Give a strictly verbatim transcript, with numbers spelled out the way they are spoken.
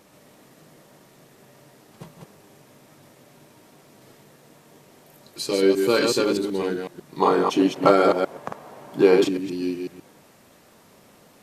So thirty-seven is my my G, uh, yeah G P U.